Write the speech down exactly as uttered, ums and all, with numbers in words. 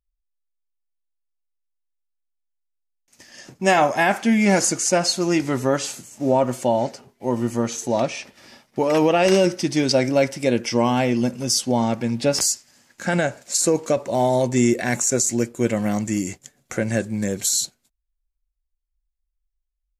Now, after you have successfully reverse waterfalled or reverse flush, what I like to do is I like to get a dry lintless swab and just kind of soak up all the excess liquid around the printhead nibs.